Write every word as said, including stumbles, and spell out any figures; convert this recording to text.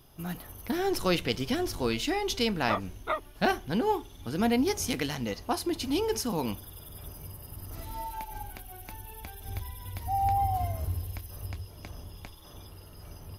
Mann, ganz ruhig, Betty, ganz ruhig. Schön stehen bleiben. Hä? Nanu, wo sind wir denn jetzt hier gelandet? Wo hast du mich denn hingezogen?